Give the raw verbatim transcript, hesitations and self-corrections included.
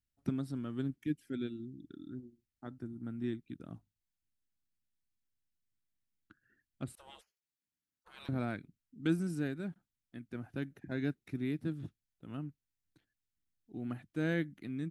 مثلا ما بين الكتف لل لل- لحد المنديل كده اه. اصل بص، هقول لك على حاجه. بيزنس زي ده انت محتاج حاجات كرييتيف، تمام، ومحتاج ان